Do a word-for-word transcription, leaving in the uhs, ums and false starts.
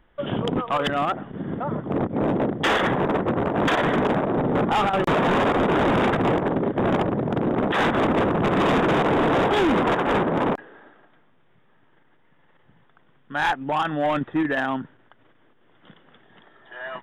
Oh, you're not? Uh-uh. I don't know. Matt, blind one, two down.